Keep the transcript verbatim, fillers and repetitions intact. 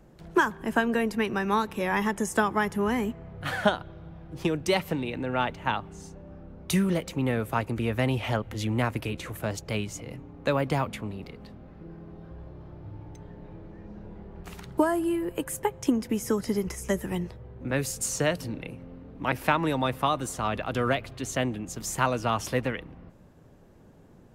Well, if I'm going to make my mark here, I had to start right away. Ha! You're definitely in the right house. Do let me know if I can be of any help as you navigate your first days here, though I doubt you'll need it. Were you expecting to be sorted into Slytherin? Most certainly. My family on my father's side are direct descendants of Salazar Slytherin.